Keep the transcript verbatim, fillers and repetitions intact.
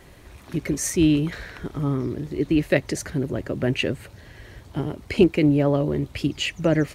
You can see um, the effect is kind of like a bunch of uh, pink and yellow and peach butterflies.